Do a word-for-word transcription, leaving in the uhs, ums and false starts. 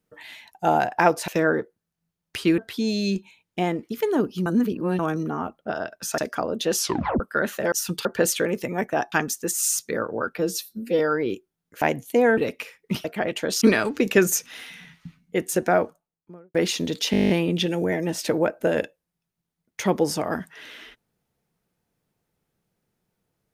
uh, outside therapy. And even though, you know, I'm not a psychologist or worker, therapist, therapist or anything like that, sometimes this spirit work is very therapeutic, psychiatrist, you know, because it's about motivation to change and awareness to what the troubles are.